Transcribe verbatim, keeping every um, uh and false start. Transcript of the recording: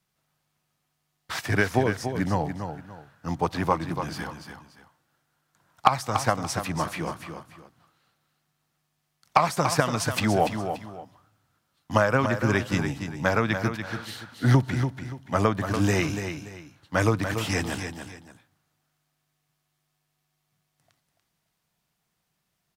te revolți din nou, din nou împotriva lui Dumnezeu. Asta înseamnă să fii mafiot. Asta înseamnă să fii om. Mai rău decât rechinii, mai rău decât lupii, mai rău decât lei, mai rău decât hienele.